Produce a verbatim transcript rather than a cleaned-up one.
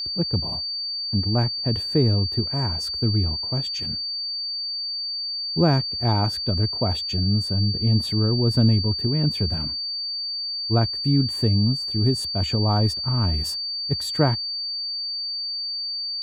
inexplicable, and Lek had failed to ask the real question. Lek asked other questions, and Answerer was unable to answer them. Lek viewed things through his specialized eyes, extract